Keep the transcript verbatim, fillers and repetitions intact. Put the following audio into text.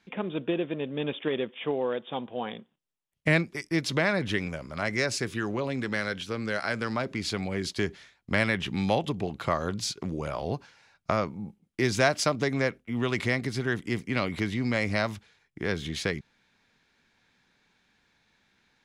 becomes a bit of an administrative chore at some point. And it's managing them. And I guess if you're willing to manage them, there there might be some ways to manage multiple cards well. Uh, is that something that you really can consider? If, if you know, because you may have, as you say,